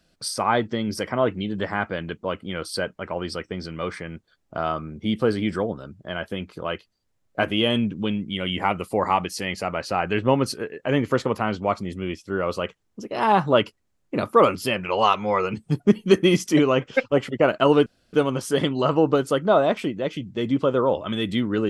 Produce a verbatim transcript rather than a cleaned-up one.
side things that kind of like needed to happen to like, you know, set like all these like things in motion. Um, he plays a huge role in them. And I think like at the end, when, you know, you have the four hobbits standing side by side, there's moments, I think the first couple of times watching these movies through, I was like, I was like, ah, like, you know, Frodo and Sam did a lot more than, than these two. Like, like we kind of elevate them on the same level, but it's like, no, they actually, they actually, they do play their role. I mean, they do really